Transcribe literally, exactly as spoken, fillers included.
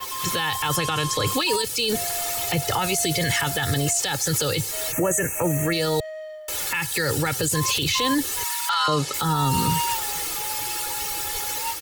that as I got into like weightlifting, I obviously didn't have that many steps. And so it wasn't a real accurate representation of, um,